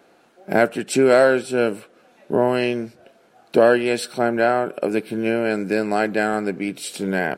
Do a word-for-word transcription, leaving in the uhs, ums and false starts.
After two hours of rowing, Darius climbed out of the canoe and then lied down on the beach to nap.